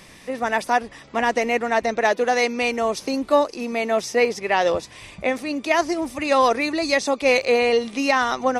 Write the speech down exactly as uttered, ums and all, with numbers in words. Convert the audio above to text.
Van a estar, van a tener una temperatura de menos cinco y menos seis grados. En fin, que hace un frío horrible y eso que el día, bueno,